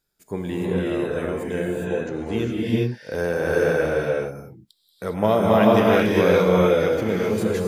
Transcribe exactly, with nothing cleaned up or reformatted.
كم لي ضيوفنا موجودين. ما ما عندي غير